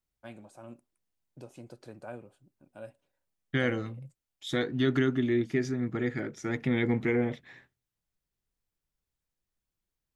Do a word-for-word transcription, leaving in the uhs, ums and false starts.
A mí que me costaron doscientos treinta euros, ¿vale? Claro. O Eh, sea, yo creo que le dije eso a mi pareja, sabes que me voy a comprar